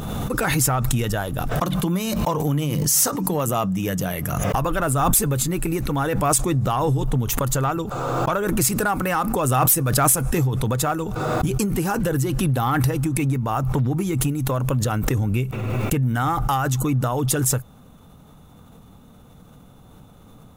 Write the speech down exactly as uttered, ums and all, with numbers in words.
का हिसाब किया जाएगा और तुम्हें और उन्हें सबको अजाब दिया जाएगा। अब अगर अजाब से बचने के लिए तुम्हारे पास कोई दाव हो तो मुझ पर चला लो, और अगर किसी तरह अपने आप को अजाब से बचा सकते हो तो बचा लो। ये इंतहा दर्जे की डांट है, क्योंकि ये बात तो वो भी यकीनी तौर पर जानते होंगे कि ना आज कोई दाव चल सकता